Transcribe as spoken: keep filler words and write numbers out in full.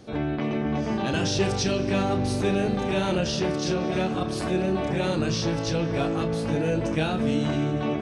Naše včelka abstinentka, naše včelka abstinentka, naše včelka abstinentka ví.